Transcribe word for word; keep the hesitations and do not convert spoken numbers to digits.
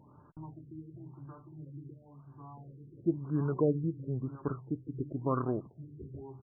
Сергей, наговицын без проституток и воров.